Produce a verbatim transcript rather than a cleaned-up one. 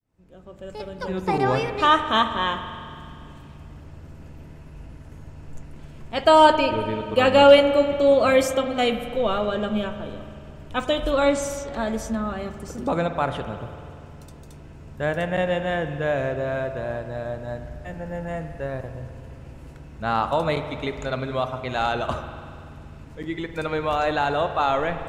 Ako, pero turuan niyo. Ha, ha, ha. Ito, gagawin kong two hours tong live ko ah. Walang hiya kayo. After two hours, alis na ako. I have to sleep. Baga na parachute na to. Na ako, may kiklip na naman yung mga kakilala ko. May kiklip na naman yung mga kakilala ko, pare.